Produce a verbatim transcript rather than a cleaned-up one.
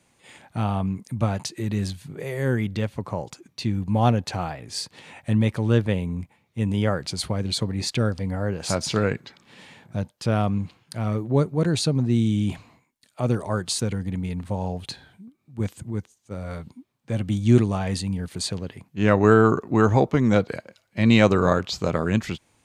Um, but it is very difficult to monetize and make a living in the arts. That's why there's so many starving artists. That's right. But um, uh, what what are some of the other arts that are going to be involved with with uh, that'll be utilizing your facility? Yeah, we're we're hoping that any other arts that are interested